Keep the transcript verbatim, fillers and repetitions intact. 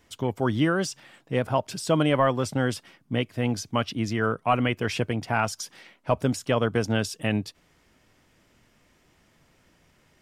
School. For years, they have helped so many of our listeners make things much easier, automate their shipping tasks, help them scale their business, and